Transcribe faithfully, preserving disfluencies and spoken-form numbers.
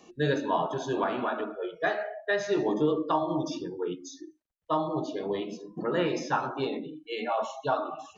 那个什么，就是玩一玩就可以。但但是我就到目前为止，到目前为止 ，Play 商店里面要要你